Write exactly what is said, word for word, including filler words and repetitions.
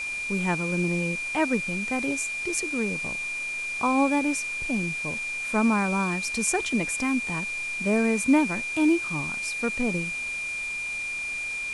We have eliminated everything that is disagreeable, all that is painful, from our lives to such an extent that there is never any cause for pity.